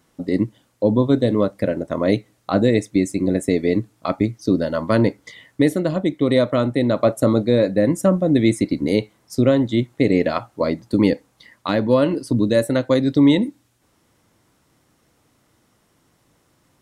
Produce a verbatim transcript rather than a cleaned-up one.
දෙන් ඔබව දැනුවත් කරන්න තමයි අද S B S සිංහල සේවයෙන් අපි සූදානම් වන්නේ. මේ සඳහා වික්ටෝරියා ප්‍රාන්තයෙන් අපත් සමග දැන් සම්බන්ධ වී සිටින්නේ සුරංජි පෙරේරා වෛද්‍යතුමිය. ආයුබෝවන් සුබ උදෑසනක් වෛද්‍යතුමියනි.